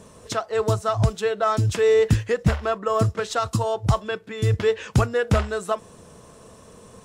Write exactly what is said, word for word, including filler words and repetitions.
It was a hundred and three. He take my blood pressure cup of me pee pee. When they done is a